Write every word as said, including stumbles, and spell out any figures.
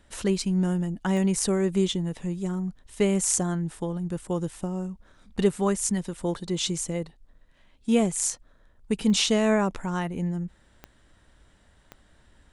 fleeting moment, I only saw a vision of her young, fair son falling before the foe, but her voice never faltered as she said, "Yes, we can share our pride in them."